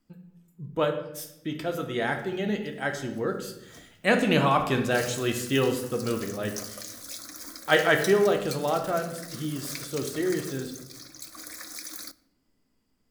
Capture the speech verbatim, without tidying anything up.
but because of the acting in it, it actually works. Anthony Hopkins actually steals the movie. Like, I, I feel like, because a lot of times he's so serious is,